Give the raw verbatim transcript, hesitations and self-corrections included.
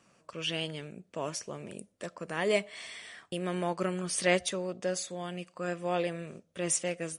okruženjem, poslom i tako dalje. Imam ogromnu sreću da su oni koje volim pre svega